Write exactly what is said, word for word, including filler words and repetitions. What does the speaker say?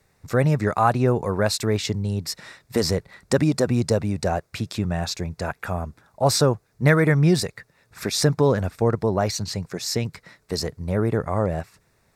For any of your audio or restoration needs, visit w w w dot p q mastering dot com. Also, Narrator Music. For simple and affordable licensing for sync, visit narrator r f